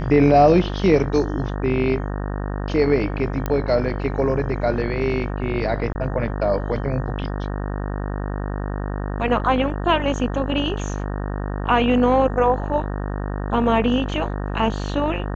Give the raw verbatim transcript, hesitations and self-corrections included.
Del lado izquierdo, ¿usted qué ve? ¿Qué tipo de cable, qué colores de cable ve? ¿Qué, a qué están conectados? Cuéntenme un poquito. Bueno, hay un cablecito gris, hay uno rojo, amarillo, azul